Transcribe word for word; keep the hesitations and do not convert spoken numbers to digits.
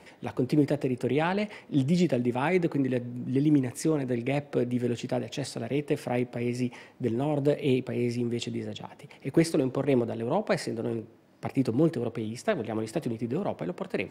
La continuità territoriale, il digital divide, quindi l'eliminazione del gap di velocità di accesso alla rete fra i paesi del nord e i paesi invece disagiati. E questo lo imporremo dall'Europa, essendo noi un partito molto europeista, vogliamo gli Stati Uniti d'Europa, e lo porteremo